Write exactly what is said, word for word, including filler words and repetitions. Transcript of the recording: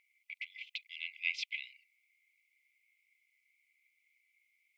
Drift on an ice pan.